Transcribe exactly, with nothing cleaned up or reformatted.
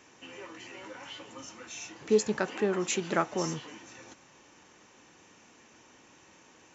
песня как приручить дракона